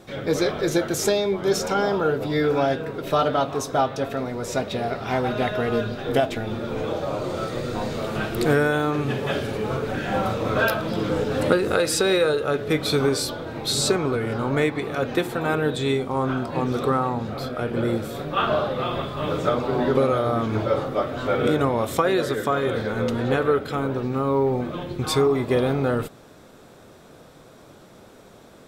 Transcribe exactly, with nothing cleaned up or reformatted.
Is it is it the same this time, or have you like thought about this bout differently with such a highly decorated veteran? Um, I, I say I, I picture this similar, you know, maybe a different energy on on the ground, I believe. But um, you know, a fight is a fight, and you never kind of know until you get in there.